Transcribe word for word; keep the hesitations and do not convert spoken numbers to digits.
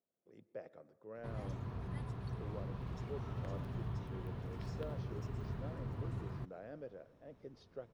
back on the ground. The one of twenty-five fifty millimeter star shield is nine meters in diameter and constructed